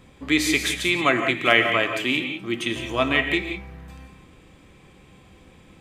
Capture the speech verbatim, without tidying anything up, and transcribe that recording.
would be sixty multiplied by three, which is one hundred eighty.